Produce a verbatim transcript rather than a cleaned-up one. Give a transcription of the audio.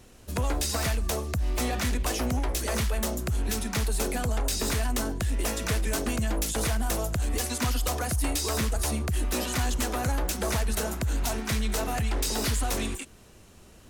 О, твоя любовь, и я бьюти, почему? Я не пойму. Люди будто зеркала, здесь она. Я тебе, ты от меня, все заново. Если сможешь, то прости, ловлю такси. Ты же знаешь, мне пора, давай без драк. О любви не говори, лучше соври.